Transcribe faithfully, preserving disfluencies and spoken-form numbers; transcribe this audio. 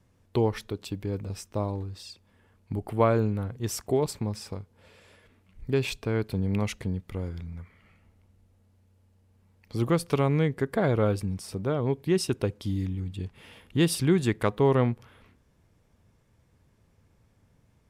то, что тебе досталось буквально из космоса, я считаю это немножко неправильно. С другой стороны, какая разница, да? Вот есть и такие люди. Есть люди, которым